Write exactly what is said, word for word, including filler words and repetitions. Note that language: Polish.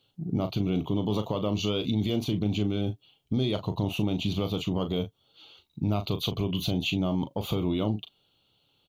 na tym rynku, no bo zakładam, że im więcej będziemy my jako konsumenci zwracać uwagę na to, co producenci nam oferują,